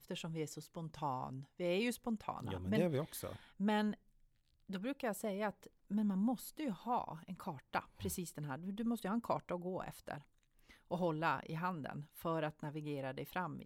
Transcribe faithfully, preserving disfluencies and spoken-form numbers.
eftersom vi är så spontan. Vi är ju spontana. Ja, men, men det är vi också. Men då brukar jag säga att men man måste ju ha en karta, precis den här. Du måste ju ha en karta att gå efter och hålla i handen för att navigera dig fram